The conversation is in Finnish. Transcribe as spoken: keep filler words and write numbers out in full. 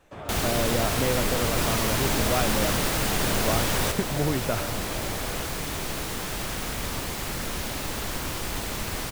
Ja ne eivät todellakaan ole huippuvaimoja, vaan muita.